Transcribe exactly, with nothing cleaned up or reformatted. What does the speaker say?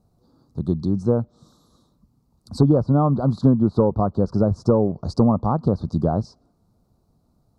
they're good dudes there. So yeah, so now I'm, I'm just going to do a solo podcast because I still I still want to podcast with you guys.